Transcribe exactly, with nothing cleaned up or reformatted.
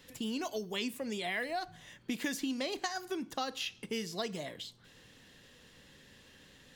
fifteen away from the area because he may have them touch his leg hairs.